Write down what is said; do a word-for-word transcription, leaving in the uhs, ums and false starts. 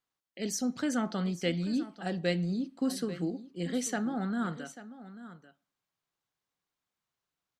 Elles sont présentes en Italie, Albanie, Kosovo et récemment en Inde.